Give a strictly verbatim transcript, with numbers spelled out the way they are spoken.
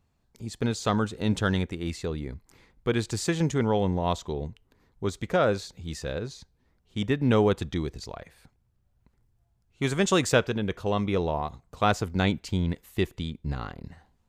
He spent his summers interning at the A C L U. But his decision to enroll in law school was because, he says, he didn't know what to do with his life. He was eventually accepted into Columbia Law, class of nineteen fifty-nine.